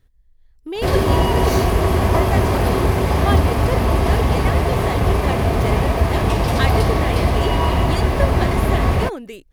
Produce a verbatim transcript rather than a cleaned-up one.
మేము మా నెట్వర్క్లో ఎలాంటి సర్వర్ కాంటాక్ట్ జరగకుండా అడ్డుకున్నాయంటే ఎంతో మనశ్శాంతిగా ఉంది.